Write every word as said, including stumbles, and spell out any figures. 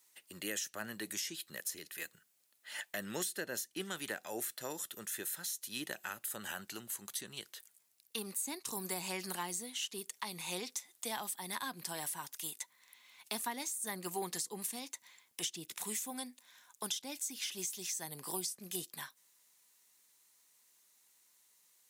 in der spannende Geschichten erzählt werden. Ein Muster, das immer wieder auftaucht und für fast jede Art von Handlung funktioniert. Im Zentrum der Heldenreise steht ein Held, der auf eine Abenteuerfahrt geht. Er verlässt sein gewohntes Umfeld, besteht Prüfungen und stellt sich schließlich seinem größten Gegner.